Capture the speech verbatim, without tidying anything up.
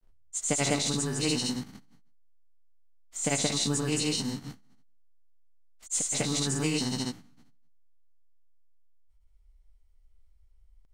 Sexualization. Sexualization. Sexualization.